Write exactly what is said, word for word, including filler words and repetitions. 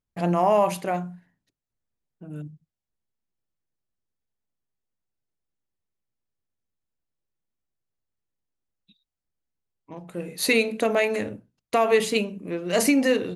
Terra Nostra. eh, ok. Sim, também, eh, talvez sim. Eh, Assim de,